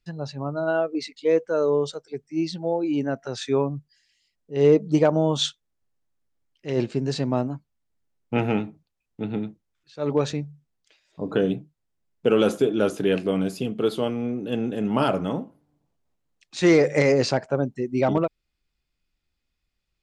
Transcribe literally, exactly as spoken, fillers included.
en la semana bicicleta, dos atletismo y natación, eh, digamos, el fin de semana. Ujú, ujú. Es algo así. Ok. Pero las, tri- las triatlones siempre son en, en mar, ¿no? Sí, eh, exactamente. Digamos, Y,